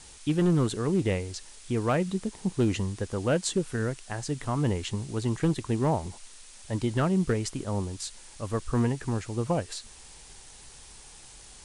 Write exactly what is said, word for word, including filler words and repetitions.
Even in those early days, he arrived at the conclusion that the lead-sulfuric acid combination was intrinsically wrong, and did not embrace the elements of a permanent commercial device.